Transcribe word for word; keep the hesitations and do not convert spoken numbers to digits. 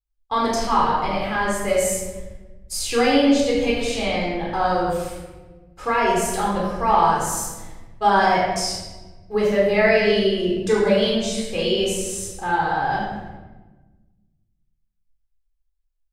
on the top, and it has this strange depiction of Christ on the cross, but with a very deranged face, uh,